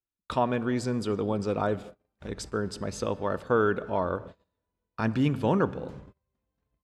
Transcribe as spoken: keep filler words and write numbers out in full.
common reasons, or the ones that I've experienced myself or I've heard, are I'm being vulnerable.